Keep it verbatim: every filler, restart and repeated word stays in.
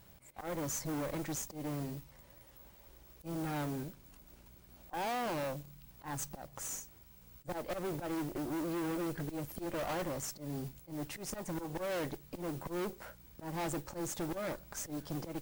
artists who were interested in in um, all aspects. That everybody, you, you could be a theater artist in, in the true sense of a word, in a group that has a place to work. So you can dedicate